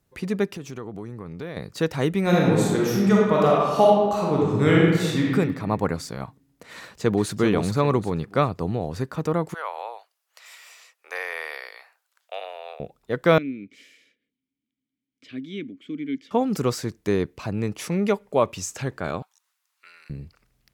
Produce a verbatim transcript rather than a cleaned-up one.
피드백해 주려고 모인 건데 제 다이빙하는 모습에 충격받아 헉 하고 눈을 질끈 감아버렸어요. 제 모습을 영상으로 보니까 너무 어색하더라고요. 네, 어, 약간 자기의 목소리를 처음 들었을 때 받는 충격과 비슷할까요? 음.